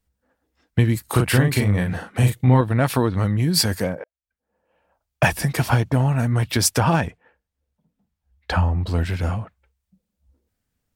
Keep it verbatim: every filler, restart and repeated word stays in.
maybe quit drinking and make more of an effort with my music. I, I think if I don't, I might just die, Tom blurted out.